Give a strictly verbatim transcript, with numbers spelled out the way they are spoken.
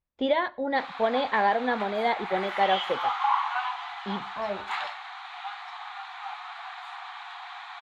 Tira una, pone, agarra una moneda y pone cara o Z. Y Ay.